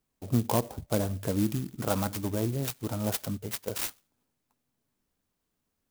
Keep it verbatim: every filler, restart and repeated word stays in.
Un cop per encabir-hi ramats d'ovelles durant les tempestes.